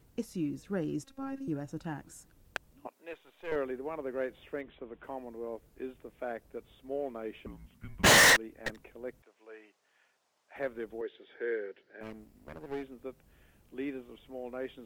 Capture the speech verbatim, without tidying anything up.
issues raised by the U S attacks. Not necessarily. One of the great strengths of the Commonwealth is the fact that small nations individually and collectively have their voices heard. And one of the reasons that leaders of small nations